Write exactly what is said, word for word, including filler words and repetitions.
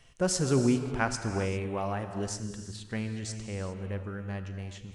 Thus has a week passed away while I have listened to the strangest tale that ever imagination